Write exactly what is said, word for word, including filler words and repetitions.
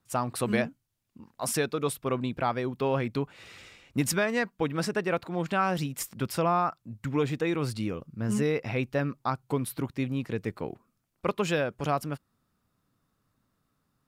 sám k sobě. Hmm. Asi je to dost podobný právě u toho hejtu. Nicméně pojďme se teď, Radku, možná říct docela důležitý rozdíl mezi hmm. hejtem a konstruktivní kritikou. Protože pořád jsme